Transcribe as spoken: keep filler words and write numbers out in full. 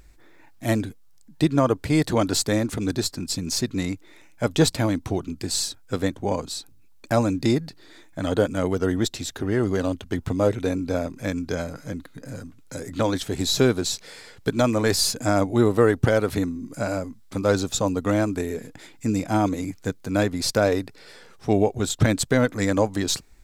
and did not appear to understand from the distance in Sydney of just how important this event was. Alan did, and I don't know whether he risked his career. He went on to be promoted and uh, and uh, and uh, acknowledged for his service, but nonetheless, uh, we were very proud of him. Uh, from those of us on the ground there in the Army, that the Navy stayed for what was transparently and obviously